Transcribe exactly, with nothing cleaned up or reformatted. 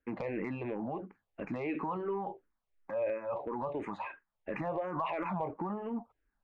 كان ايه اللي موجود؟ هتلاقيه كله آه خروجات وفسح. هتلاقي بقى البحر الاحمر كله